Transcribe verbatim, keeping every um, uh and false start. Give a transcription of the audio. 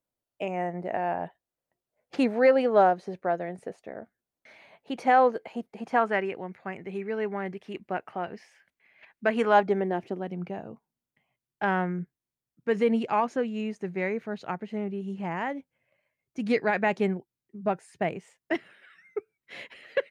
and uh, he really loves his brother and sister. He tells he he tells Eddie at one point that he really wanted to keep Buck close, but he loved him enough to let him go. Um, but then he also used the very first opportunity he had to get right back in Buck's space.